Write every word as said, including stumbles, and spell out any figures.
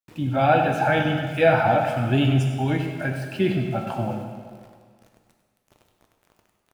die Wahl des heiligen Erhard von Regensburg als Kirchenpatron.